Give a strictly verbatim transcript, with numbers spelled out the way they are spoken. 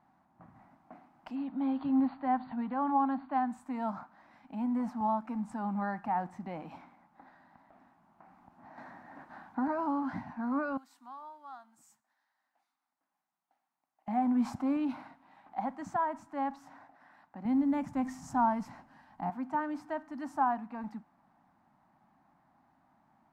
Keep making the steps. We don't want to stand still in this walk and zone workout today. Row, row, small ones. And we stay at the side steps, but in the next exercise, every time we step to the side, we're going to